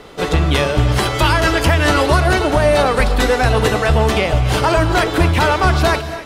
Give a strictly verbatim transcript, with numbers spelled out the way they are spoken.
Virginia. Fire in the cannon, water in the well, right through the valley with a rebel yell. I learned right quick how to march like